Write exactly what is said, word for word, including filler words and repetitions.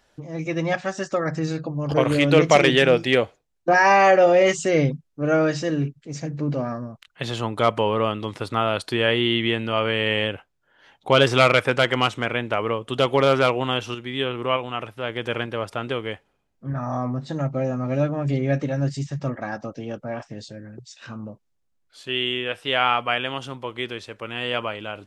El que tenía frases todo graciosas como rollo Jorgito el leche de parrillero, ti. tío. Claro, ese. Bro, es el, es el puto amo. Ese es un capo, bro. Entonces, nada, estoy ahí viendo a ver cuál es la receta que más me renta, bro. ¿Tú te acuerdas de alguno de sus vídeos, bro? ¿Alguna receta que te rente bastante o qué? No, mucho no me acuerdo. Me acuerdo como que iba tirando chistes todo el rato, tío. Todo gracioso, era ese Jambo. Sí, decía, bailemos un poquito y se ponía ahí a bailar.